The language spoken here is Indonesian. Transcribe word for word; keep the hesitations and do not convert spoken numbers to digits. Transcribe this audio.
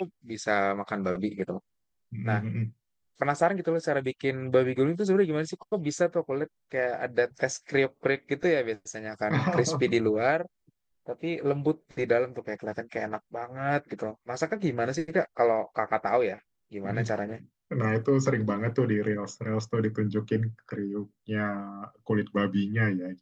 bisa makan babi gitu. Nah, Mm-mm. penasaran gitu loh cara bikin babi guling itu sebenarnya gimana sih? Kok bisa tuh aku lihat kayak ada tes kriuk-kriuk gitu ya biasanya kan. Crispy di luar, tapi lembut di dalam tuh kayak kelihatan kayak enak banget gitu. Masaknya gimana sih Kak? Kalau Kakak tahu ya, gimana caranya? Nah, itu sering banget tuh di Reels. Reels tuh ditunjukin kriuknya kulit babinya ya.